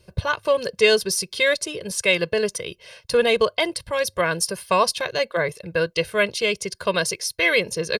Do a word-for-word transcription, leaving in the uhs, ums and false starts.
a platform that deals with security and scalability to enable enterprise brands to fast-track their growth and build differentiated commerce experiences